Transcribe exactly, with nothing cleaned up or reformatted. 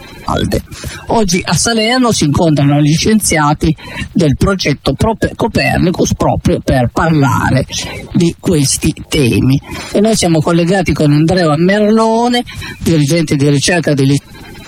Oggi a Salerno si incontrano gli scienziati del progetto Copernicus proprio per parlare di questi temi. E noi siamo collegati con Andrea Merlone, dirigente di ricerca dell'Istituto